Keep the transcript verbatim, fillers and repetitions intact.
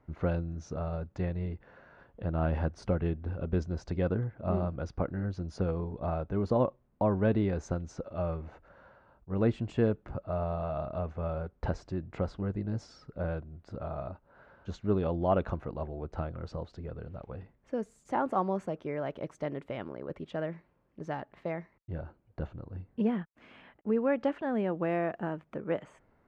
friends, uh, Danny and I had started a business together Mm. um, as partners, and so uh, there was al- already a sense of relationship, uh, of uh, tested trustworthiness, and uh, just really a lot of comfort level with tying ourselves together in that way. So it sounds almost like you're like extended family with each other. Is that fair? Yeah, definitely. Yeah. We were definitely aware of the risk.